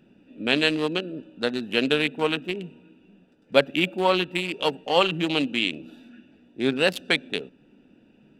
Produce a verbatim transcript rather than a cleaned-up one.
men and women, that is gender equality, but equality of all human beings, irrespective